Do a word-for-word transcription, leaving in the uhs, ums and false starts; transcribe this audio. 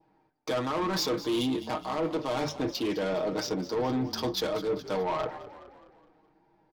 Gan ára sultaí tá ard a bheas na tíre agus an dóin tuilte agah dá bharr.